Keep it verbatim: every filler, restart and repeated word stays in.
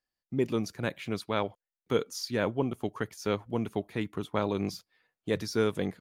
Midlands connection as well. But yeah, wonderful cricketer, wonderful keeper as well, and yeah, deserving